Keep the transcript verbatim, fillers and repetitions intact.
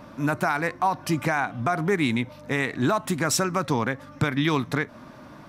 Natale Ottica Barberini e l'Ottica Salvatore per gli oltre